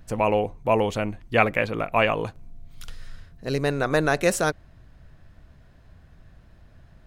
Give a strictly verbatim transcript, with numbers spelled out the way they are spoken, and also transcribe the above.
se valuu, valuu sen jälkeiselle ajalle. Eli mennään, mennään kesään.